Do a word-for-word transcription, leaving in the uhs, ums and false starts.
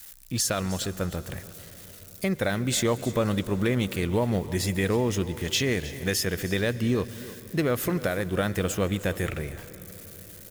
Il Salmo settantatré. Entrambi si occupano di problemi che l'uomo desideroso di piacere ed essere fedele a Dio deve affrontare durante la sua vita terrena.